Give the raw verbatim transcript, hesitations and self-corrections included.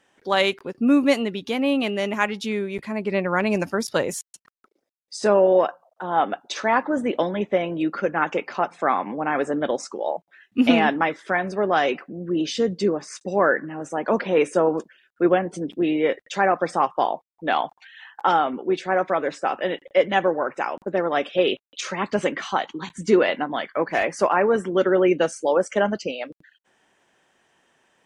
like with movement in the beginning? And then how did you, you kind of get into running in the first place? So um, track was the only thing you could not get cut from when I was in middle school. Mm-hmm. And my friends were like, we should do a sport. And I was like, okay. So we went and we tried out for softball. No. Um, we tried out for other stuff and it, it never worked out, but they were like, hey, track doesn't cut. Let's do it. And I'm like, okay. So I was literally the slowest kid on the team.